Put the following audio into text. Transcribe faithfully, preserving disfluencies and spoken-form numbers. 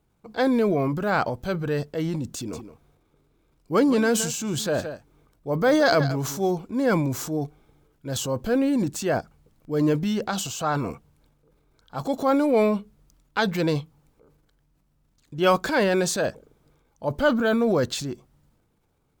ɛne wɔn bere a ɔpɛbrɛ ɛyɛ ne ti no. Wɔn nyinaa susuw sɛ wɔbɛyɛ aburufoɔ ne amufoɔ, na sɛ ɔpɛ no yi ne ti a wɔanya bi asosɔ ano. Akokɔ ne wɔn adwene. Deɛ ɔkaeɛ ne sɛ ɔpɛbrɛ no wɔ akyire.